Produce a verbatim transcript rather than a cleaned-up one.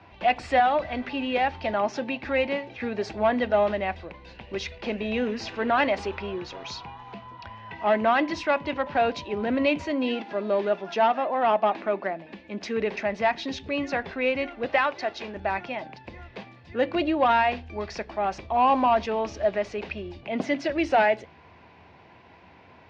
Excel and P D F can also be created through this one development effort, which can be used for non-S A P users. Our non-disruptive approach eliminates the need for low-level Java or ABAP programming. Intuitive transaction screens are created without touching the back end. Liquid U I works across all modules of S A P, and since it resides